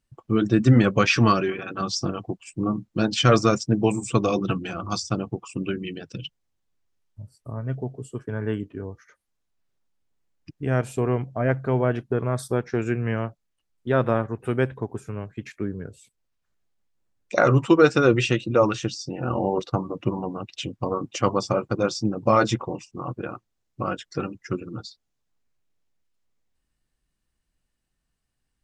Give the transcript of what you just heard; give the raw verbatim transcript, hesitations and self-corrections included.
Böyle dedim ya, başım ağrıyor yani hastane kokusundan. Ben şarj aletini bozulsa da alırım ya. Hastane kokusunu duymayayım yeter. Hastane kokusu finale gidiyor. Diğer sorum ayakkabı bağcıkların asla çözülmüyor ya da rutubet kokusunu hiç duymuyorsun. Ya rutubete de bir şekilde alışırsın ya. O ortamda durmamak için falan çaba sarf edersin de bağcık olsun abi ya. Bağcıklarım hiç çözülmez.